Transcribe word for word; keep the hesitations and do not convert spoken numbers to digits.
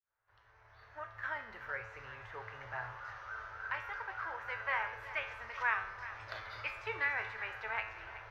What kind of racing are you talking about? I set up a course over there with stakes in the ground. It's too narrow to race directly,